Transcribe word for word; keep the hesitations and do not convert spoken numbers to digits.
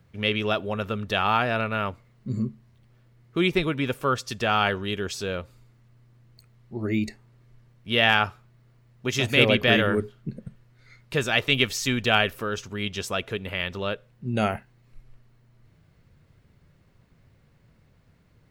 maybe let one of them die. I don't know. Mm-hmm. Who do you think would be the first to die, Reed or Sue? Reed. Yeah, which is maybe like better. Because I think if Sue died first, Reed just like couldn't handle it. No.